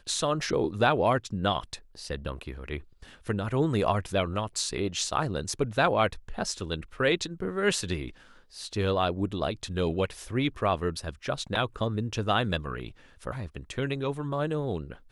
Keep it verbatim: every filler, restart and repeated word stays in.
"Sancho, thou art not," said Don Quixote, "for not only art thou not sage silence, but thou art pestilent prate and perversity. Still, I would like to know what three proverbs have just now come into thy memory, for I have been turning over mine own."